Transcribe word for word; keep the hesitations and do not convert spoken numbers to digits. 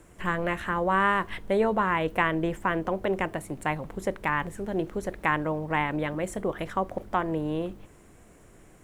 ครั้งนะคะว่านโยบายการรีฟันต้องเป็นการตัดสินใจของผู้จัดการซึ่งตอนนี้ผู้จัดการโรงแรมยังไม่สะดวกให้เข้าพบตอนนี้